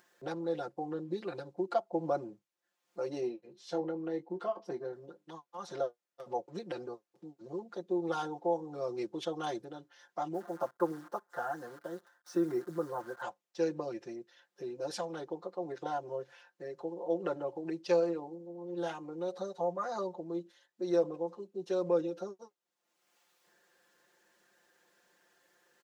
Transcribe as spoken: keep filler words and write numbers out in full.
Năm nay là con nên biết là năm cuối cấp của mình, bởi vì sau năm nay cuối cấp thì nó, nó sẽ là một quyết định được hướng cái tương lai của con, nghề nghiệp của sau này. Cho nên ba muốn con tập trung tất cả những cái suy nghĩ của mình vào việc học, chơi bời thì thì để sau này con có công việc làm rồi thì con ổn định rồi con đi chơi rồi con đi làm rồi nó thơ thoải mái hơn. Còn bây, bây giờ mà con cứ chơi bời như thế